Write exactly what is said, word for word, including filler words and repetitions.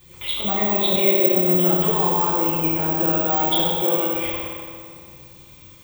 Cu mare mulțumire că sunt într-a doua oară invitată la această